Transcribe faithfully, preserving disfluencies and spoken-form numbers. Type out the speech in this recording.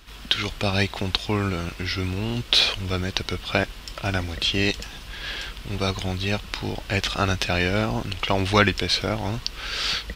Toujours pareil, contrôle, je monte, on va mettre à peu près à la moitié. On va agrandir pour être à l'intérieur. Donc là on voit l'épaisseur, hein.